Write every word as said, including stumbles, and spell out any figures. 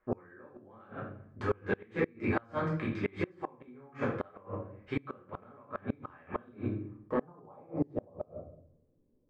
व्हडलो हुंवार धर्तरेच्या इतिहासांत कितलेशेच फावटी येवंक शकतालो ही कल्पना लोकांनी भायर मारली तेन्ना वायट दिसलें म्हाका.